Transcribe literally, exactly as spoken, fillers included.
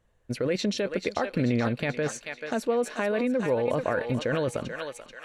relationship with the art community on campus, as well as highlighting the role of art in journalism.